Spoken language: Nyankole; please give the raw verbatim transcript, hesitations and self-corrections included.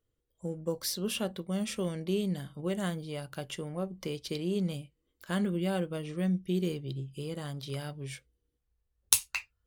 Obubokisi bushatu bw'enshondiina bw'erangi ya kacungwa buteekyeriine kandi buri aha rubaju rw'emipiira ebiri ey'erangi ya buju.